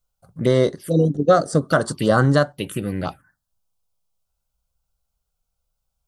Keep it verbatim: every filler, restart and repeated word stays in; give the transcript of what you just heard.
で、その子がそっからちょっと病んじゃって気分が。